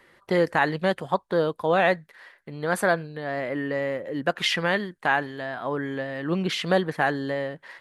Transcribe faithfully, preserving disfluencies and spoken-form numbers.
تعليمات وحط قواعد ان مثلا ال- الباك الشمال بتاع ال او ال- الوينج الشمال بتاع ال-